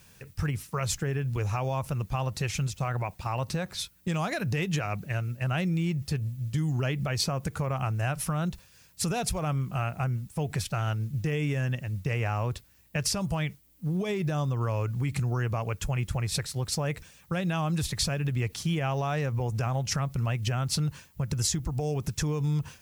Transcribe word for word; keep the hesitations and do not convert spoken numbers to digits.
pretty frustrated with how often the politicians talk about politics. You know, I got a day job, and, and I need to do right by South Dakota on that front. So that's what I'm uh, I'm focused on day in and day out. At some point way down the road, we can worry about what twenty twenty-six looks like. Right now, I'm just excited to be a key ally of both Donald Trump and Mike Johnson. Went to the Super Bowl with the two of them.